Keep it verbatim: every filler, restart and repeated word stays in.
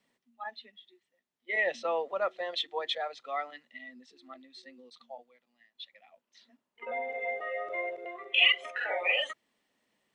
Why don't you introduce it? Yeah, so what up, fam? It's your boy Travis Garland, and this is my new single. It's called Where to Land. Check it out. It's Chris.